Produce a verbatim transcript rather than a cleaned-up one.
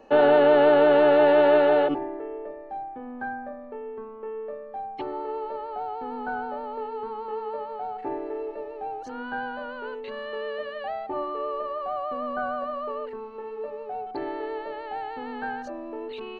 She